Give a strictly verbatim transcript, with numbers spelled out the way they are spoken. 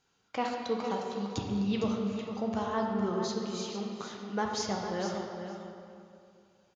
Cartographique libre, comparable aux solutions Mapserver.